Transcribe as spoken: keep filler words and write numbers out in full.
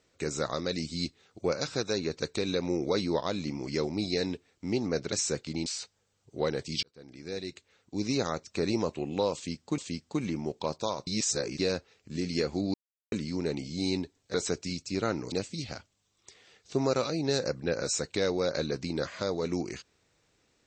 ركز عمله وأخذ يتكلم ويعلم يوميا من مدرسة كنيس، ونتيجة لذلك أذيعت كلمة الله في كل في كل مقاطعة سائية لليهود واليونانيين رستي تيرانو فيها. ثم رأينا أبناء سكاوى الذين حاولوا